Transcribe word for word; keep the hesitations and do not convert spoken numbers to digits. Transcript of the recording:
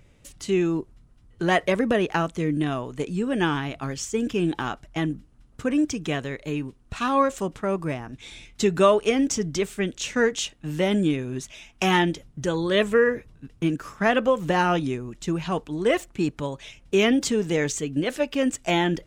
to let everybody out there know that you and I are syncing up and putting together a powerful program to go into different church venues and deliver incredible value to help lift people into their significance and